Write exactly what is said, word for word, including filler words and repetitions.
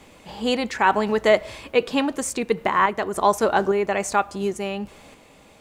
Hated traveling with it. It came with the stupid bag that was also ugly that I stopped using.